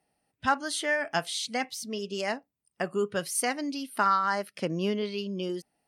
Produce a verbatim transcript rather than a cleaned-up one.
publisher of Schneps Media, a group of seventy-five community news